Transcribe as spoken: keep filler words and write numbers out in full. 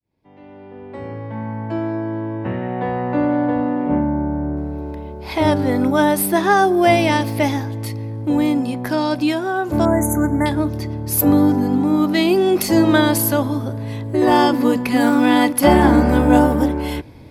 Heaven was the way I felt when you called, your voice would melt, smooth and moving to my soul. Love would come right down the road.